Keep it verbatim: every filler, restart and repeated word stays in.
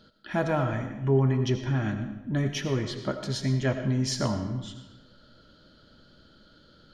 Had I, born in Japan, no choice but to sing Japanese songs?